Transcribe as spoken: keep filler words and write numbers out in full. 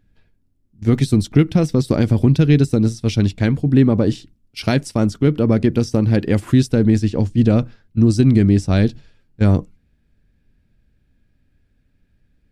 wirklich so ein Skript hast, was du einfach runterredest, dann ist es wahrscheinlich kein Problem, aber ich schreibe zwar ein Skript, aber gebe das dann halt eher Freestyle-mäßig auch wieder, nur sinngemäß halt, ja.